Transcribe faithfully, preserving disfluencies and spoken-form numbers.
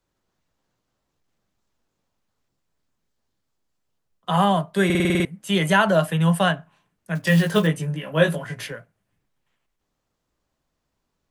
哦，对，吉野家的肥牛饭，那真是特别经典，我也总是吃。